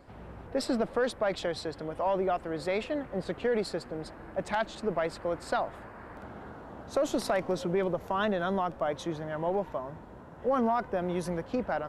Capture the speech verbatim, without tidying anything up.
This is the first bike share system with all the authorization and security systems attached to the bicycle itself. Social cyclists will be able to find and unlock bikes using their mobile phone, or unlock them using the keypad on